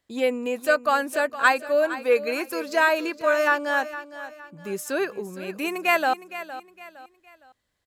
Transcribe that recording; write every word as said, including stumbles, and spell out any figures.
यॅन्नीचो concert आयकून वेगळीच उर्जा आयली पळय आंगांत. दिसूय उमेदीन गेलो.